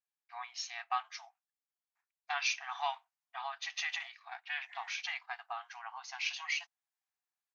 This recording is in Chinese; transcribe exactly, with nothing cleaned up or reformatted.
提供一些帮助。但是然后然后这这这一块，这是老师这一块的帮助，然后像师兄师